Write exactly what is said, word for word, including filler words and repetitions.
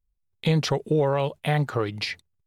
intraoral anchorage.